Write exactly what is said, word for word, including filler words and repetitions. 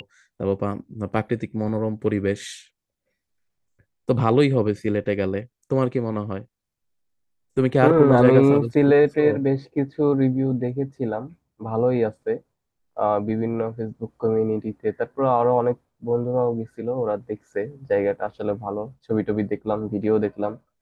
তারপর প্রাকৃতিক মনোরম পরিবেশ, তো ভালোই হবে সিলেটে গেলে। তোমার কি মনে হয়? তুমি কি আর হুম কোনো আমি জায়গা সাজেস্ট করতেছো? সিলেটের বেশ কিছু রিভিউ দেখেছিলাম, ভালোই আছে। আহ বিভিন্ন ফেসবুক কমিউনিটিতে, তারপর আরো অনেক বন্ধুরাও গেছিল, ওরা দেখছে জায়গাটা আসলে ভালো, ছবি টবি দেখলাম, ভিডিও দেখলাম।